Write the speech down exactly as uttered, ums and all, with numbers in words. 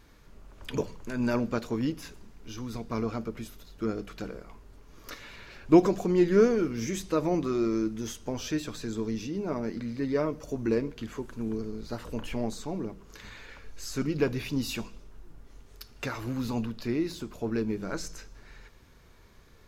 Bon, n'allons pas trop vite, je vous en parlerai un peu plus tout, tout à l'heure. Donc en premier lieu, juste avant de, de se pencher sur ses origines, il y a un problème qu'il faut que nous affrontions ensemble, celui de la définition. Car vous vous en doutez, ce problème est vaste.